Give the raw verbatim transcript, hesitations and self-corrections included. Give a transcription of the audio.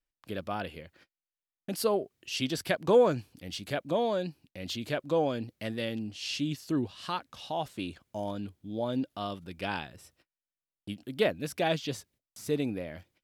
get up out of here. And so she just kept going, and she kept going, and she kept going, and then she threw hot coffee on one of the guys. He, again, this guy's just sitting there,